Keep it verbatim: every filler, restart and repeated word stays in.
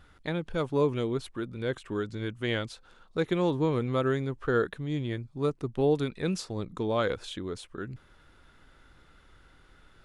Anna Pavlovna whispered the next words in advance, like an old woman muttering the prayer at communion. "Let the bold and insolent Goliath," she whispered.